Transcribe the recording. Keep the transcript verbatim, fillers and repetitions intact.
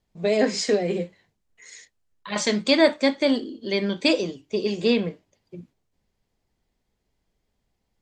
بايع شوية. عشان كده اتكتل، لانه تقل تقل جامد.